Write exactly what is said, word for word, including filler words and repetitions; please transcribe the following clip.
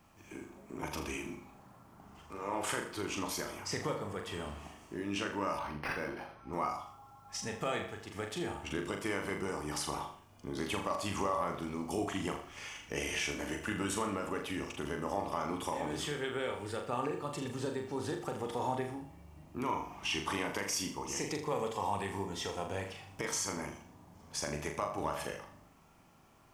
Euh, attendez... En fait, je n'en sais rien. C'est quoi comme voiture? Une Jaguar, une belle, noire. Ce n'est pas une petite voiture. Je l'ai prêtée à Weber hier soir. Nous étions partis voir un de nos gros clients. Et je n'avais plus besoin de ma voiture. Je devais me rendre à un autre rendez-vous. Monsieur Weber vous a parlé quand il vous a déposé près de votre rendez-vous? Non, j'ai pris un taxi pour y aller. C'était quoi votre rendez-vous, monsieur Verbeek? Personnel. Ça n'était pas pour affaire.